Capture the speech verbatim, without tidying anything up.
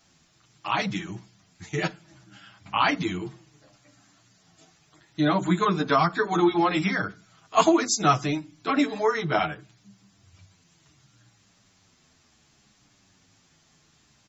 I do. Yeah, I do. You know, if we go to the doctor, what do we want to hear? Oh, it's nothing. Don't even worry about it.